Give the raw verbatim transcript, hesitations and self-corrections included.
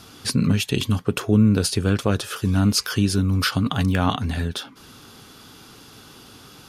Abschließend möchte ich noch betonen, dass die weltweite Finanzkrise nun schon ein Jahr anhält.